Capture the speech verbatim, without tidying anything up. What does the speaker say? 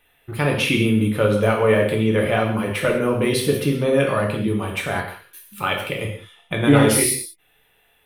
I'm kinda cheating because that way I can either have my treadmill-based fifteen minute or I can do my track five K, and then I see Yes.